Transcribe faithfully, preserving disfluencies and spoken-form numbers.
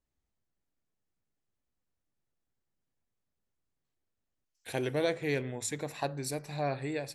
خلي بالك، هي الموسيقى في حد ذاتها هي